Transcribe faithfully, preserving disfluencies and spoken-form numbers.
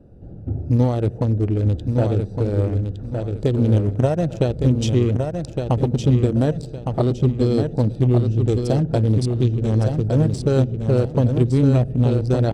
nu are fondurile necesare să termine lucrarea și atunci am făcut un demers alături de Consiliul Județean, care ne sprijină în acest demers, să contribuim la finalizarea